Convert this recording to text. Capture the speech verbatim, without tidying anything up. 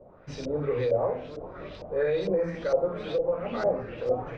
esse número real, é, e nesse caso eu preciso abaixar mais. Então,